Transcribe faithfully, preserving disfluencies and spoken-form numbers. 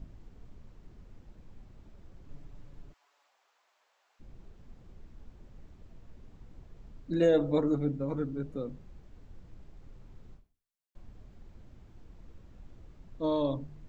لعب برضه في الدوري الإيطالي. اه.